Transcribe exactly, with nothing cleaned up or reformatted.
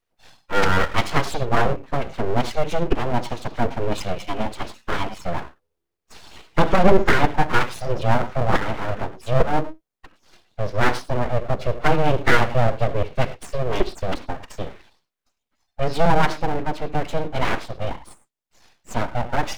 Uh, I tested one point from research and one tested point from research, and I'm going to test five as well. So problem five for x and zero for y, I'll get zero is less than or equal to zero point nine five, you'll get me fifteen minus zero is thirteen. Is zero less than or equal to thirteen? It actually is. So it looks